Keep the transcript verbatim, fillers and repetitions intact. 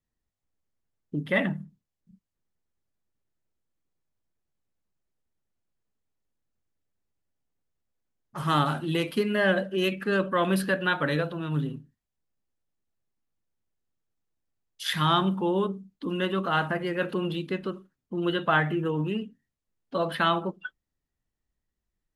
ठीक है। हाँ, लेकिन एक प्रॉमिस करना पड़ेगा तुम्हें मुझे। शाम को तुमने जो कहा था कि अगर तुम जीते तो तुम मुझे पार्टी दोगी, तो अब शाम को।